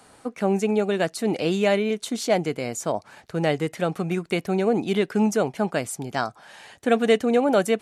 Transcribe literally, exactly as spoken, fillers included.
경쟁력을 갖춘 에이알을 출시한 데 대해서 도널드 트럼프 미국 대통령은 이를 긍정 평가했습니다. 트럼프 대통령은 어제